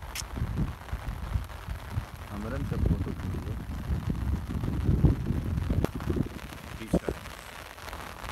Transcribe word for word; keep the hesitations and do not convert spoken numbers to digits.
Amarante foto dulu. Bisa.